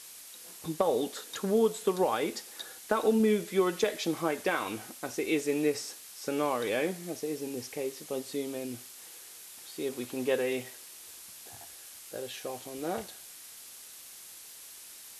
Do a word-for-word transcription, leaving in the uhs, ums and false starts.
bolt towards the right, that will move your ejection height down, as it is in this scenario, as it is in this case. If I zoom in, see if we can get a better shot on that.